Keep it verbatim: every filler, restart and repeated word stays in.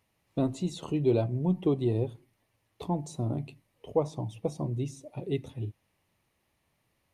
vingt-six rue de la Moutaudière, trente-cinq, trois cent soixante-dix à Étrelles